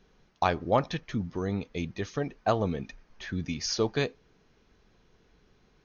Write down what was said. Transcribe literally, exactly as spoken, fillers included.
I wanted to bring a different element to the soca